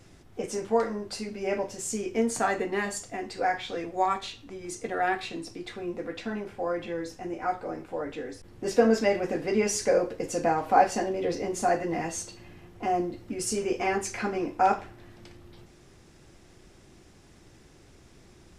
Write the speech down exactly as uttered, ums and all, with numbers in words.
It's important to be able to see inside the nest and to actually watch these interactions between the returning foragers and the outgoing foragers. This film was made with a videoscope. It's about five centimeters inside the nest, and you see the ants coming up